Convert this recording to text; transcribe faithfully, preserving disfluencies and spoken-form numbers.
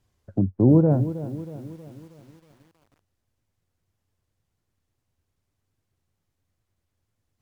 Cultura.